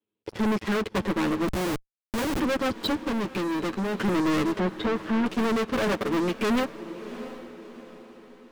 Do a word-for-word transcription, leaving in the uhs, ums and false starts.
ሰሚት በተባለ ቦታ ነው። ትምህርት ቤታቸው ከሚገኘው ደግሞ ከመኖሪያ ቤታቸው ከሀያ ኪሎ ሜትር ርቀው በሚገኘው